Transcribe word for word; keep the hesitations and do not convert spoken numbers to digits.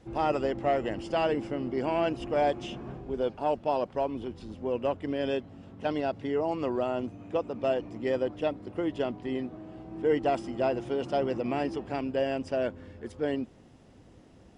part of their program, starting from behind scratch with a whole pile of problems, which is well documented, coming up here on the run, got the boat together, jumped, the crew jumped in. Very dusty day the first day where the mains will come down, so it's been